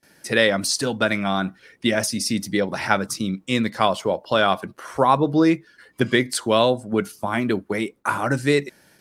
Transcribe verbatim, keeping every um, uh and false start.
today, I'm still betting on the S E C to be able to have a team in the college football playoff, and probably the Big twelve would find a way out of it.